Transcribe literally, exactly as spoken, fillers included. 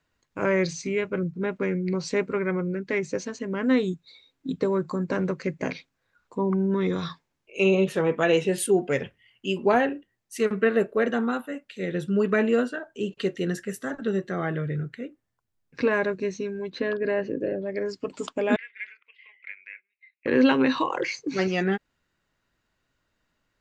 A ver si de pronto me pueden, no sé, programar una entrevista esa semana y, y te voy contando qué tal, cómo me va. Eso me parece súper. Igual, siempre recuerda, Mafe, que eres muy valiosa y que tienes que estar donde te valoren, ¿ok? Claro que sí, muchas gracias, de verdad, gracias por tus palabras, eres la mejor. Mañana